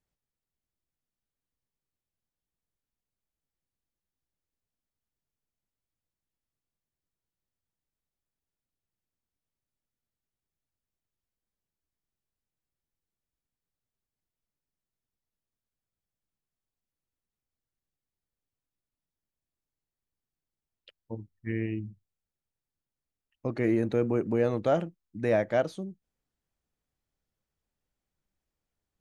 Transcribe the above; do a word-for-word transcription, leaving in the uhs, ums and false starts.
Ok, ok, entonces voy, voy a anotar de a Carson.